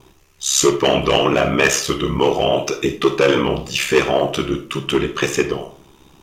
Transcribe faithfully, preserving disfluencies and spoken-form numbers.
Cependant, la messe de Morante est totalement différente de toutes les précédentes.